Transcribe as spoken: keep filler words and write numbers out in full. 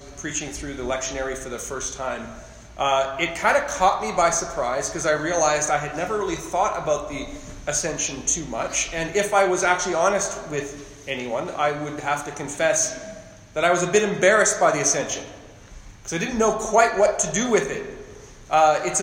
preaching through the lectionary for the first time, uh, it kind of caught me by surprise because I realized I had never really thought about the Ascension too much. And if I was actually honest with anyone, I would have to confess that I was a bit embarrassed by the Ascension because I didn't know quite what to do with it. Uh, it's